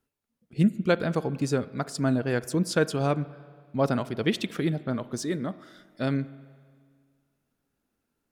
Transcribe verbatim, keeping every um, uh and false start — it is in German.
hinten bleibt, einfach um diese maximale Reaktionszeit zu haben. War dann auch wieder wichtig für ihn, hat man auch gesehen. Ne? Ähm,